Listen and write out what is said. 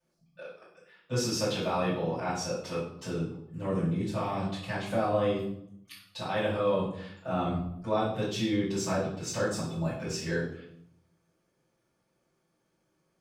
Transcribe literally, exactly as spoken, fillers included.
This is such a valuable asset to to northern Utah, to Cache Valley, to Idaho. Um, glad that you decided to start something like this here.